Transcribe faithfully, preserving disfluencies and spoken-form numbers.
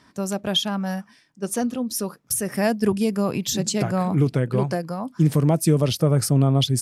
to zapraszamy do Centrum Psyche drugiego i trzeciego tak, lutego. lutego. Informacje o warsztatach są na naszej